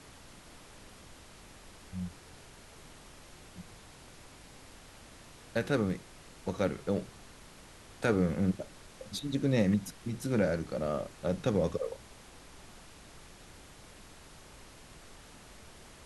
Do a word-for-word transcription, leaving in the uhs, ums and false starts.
え、多分、わかる。でも、多分、うん、新宿ね、みっつ、みっつぐらいあるから、あ、多分わかるわ。